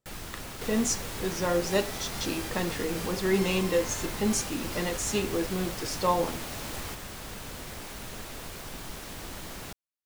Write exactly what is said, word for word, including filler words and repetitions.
Pinsk Zarzhevsky County was renamed as Sierpinski and its seat was moved to Stolin.